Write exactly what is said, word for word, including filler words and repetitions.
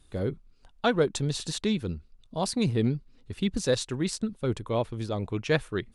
ago, I wrote to Mister Stephen, asking him if he possessed a recent photograph of his Uncle Geoffrey.